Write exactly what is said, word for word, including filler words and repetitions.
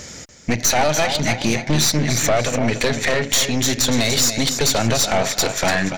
Mit zahlreichen Ergebnissen im vorderen Mittelfeld schien sie zunächst nicht besonders aufzufallen.